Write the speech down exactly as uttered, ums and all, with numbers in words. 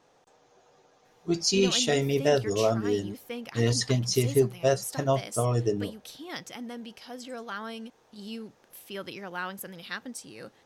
Wyt ti eisiau i mi feddwl am un nes gen ti rhywbeth penodol iddyn nhw? But you can't, and then because you're allowing, you feel that you're allowing something to happen to you,